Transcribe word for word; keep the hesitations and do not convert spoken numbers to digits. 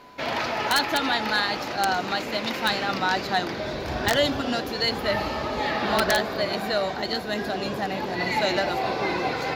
After my match, uh, my semi-final match, I, I don't even know today's the Mother's Day, so I just went on the internet and I saw a lot of people